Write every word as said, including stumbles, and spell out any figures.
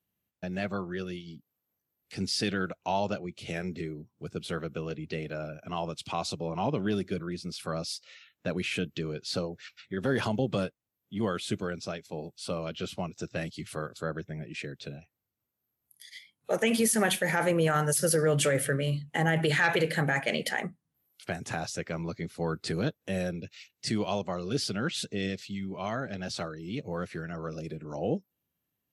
and never really considered all that we can do with observability data and all that's possible and all the really good reasons for us that we should do it. So you're very humble, but you are super insightful. So I just wanted to thank you for, for everything that you shared today. Well, thank you so much for having me on. This was a real joy for me, and I'd be happy to come back anytime. Fantastic. I'm looking forward to it. And to all of our listeners, if you are an S R E or if you're in a related role,